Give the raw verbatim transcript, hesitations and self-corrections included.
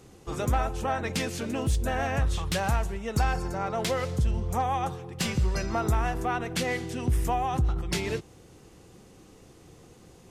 I'm out trying to get some new snatch. Now I realize that I don't work too hard to keep her in my life. I done came too far for me to